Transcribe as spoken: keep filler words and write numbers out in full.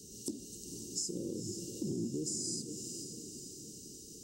So on this